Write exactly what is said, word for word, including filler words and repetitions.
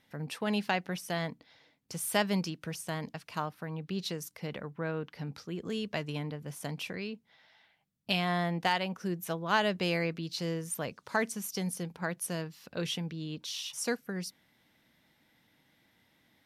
from twenty-five percent to seventy percent of California beaches could erode completely by the end of the century. And that includes a lot of Bay Area beaches, like parts of Stinson, parts of Ocean Beach, surfers.